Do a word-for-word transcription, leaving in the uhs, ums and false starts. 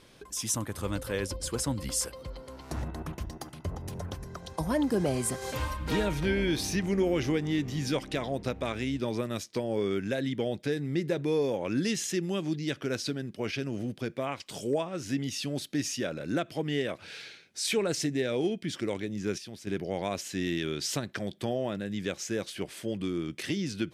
six cent quatre-vingt-treize soixante-dix. Juan Gomez. Bienvenue, si vous nous rejoignez, dix heures quarante à Paris, dans un instant euh, la libre antenne. Mais d'abord, laissez-moi vous dire que la semaine prochaine, on vous prépare trois émissions spéciales. La première sur la C D A O, puisque l'organisation célébrera ses cinquante ans, un anniversaire sur fond de crise de